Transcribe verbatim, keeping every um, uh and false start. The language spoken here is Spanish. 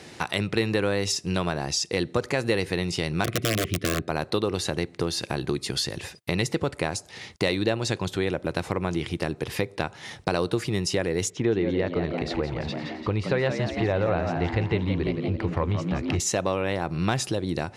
a Emprendedores Nómadas, el podcast de referencia en marketing digital para todos los adeptos al do-it-yourself. En este podcast te ayudamos a construir la plataforma digital perfecta para autofinanciar el estilo de vida con el que sueñas, con historias inspiradoras de gente libre, inconformista, que saborea más la vida